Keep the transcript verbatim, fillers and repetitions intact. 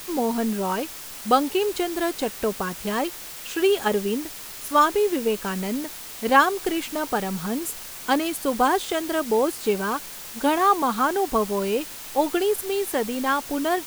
મોહન રોય, બંકિમચંદ્ર ચટ્ટોપાધ્યાય, શ્રી અરવિંદ, સ્વામી વિવેકાનંદ, રામકૃષ્ણ પરમહંસ અને સુભાષચંદ્ર બોઝ જેવા ઘણા મહાનુભાવોએ ઓગણીસમી સદીના પુનર્